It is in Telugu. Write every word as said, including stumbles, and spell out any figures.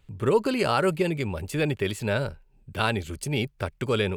బ్రోకలీ ఆరోగ్యానికి మంచిదని తెలిసినా దాని రుచిని తట్టుకోలేను.